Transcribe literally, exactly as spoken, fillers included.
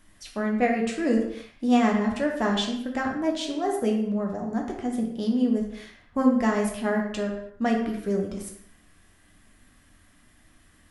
For in very truth, he had, after a fashion, forgotten that she was Lady Morville, not the cousin Amy with whom Guy's character might be freely dis